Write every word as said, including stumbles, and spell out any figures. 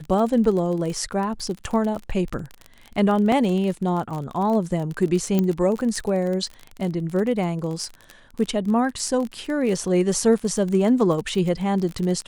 Above and below lay scraps of torn-up paper, and on many, if not on all of them, could be seen the broken squares and inverted angles which had marked so curiously the surface of the envelope she had handed to Mister